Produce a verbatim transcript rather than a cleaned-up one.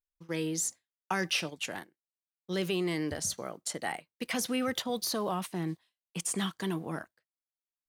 raise our children living in this world today, because we were told so often it's not going to work.